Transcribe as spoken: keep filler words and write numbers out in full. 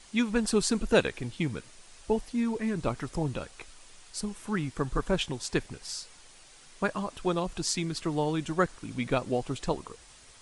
You've been so sympathetic and human, both you and Doctor Thorndyke, so free from professional stiffness. My aunt went off to see Mister Lawley directly we got Walter's telegram.